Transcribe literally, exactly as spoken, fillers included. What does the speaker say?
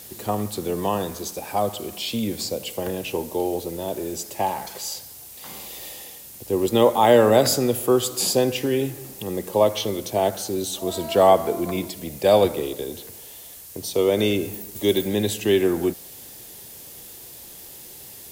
come to their minds as to how to achieve such financial goals, and that is tax. But there was no I R S in the first century, and the collection of the taxes was a job that would need to be delegated. And so any good administrator would